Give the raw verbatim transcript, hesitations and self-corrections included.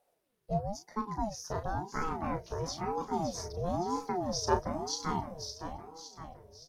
It was quickly settled by Americans from the east, mainly from the southern states.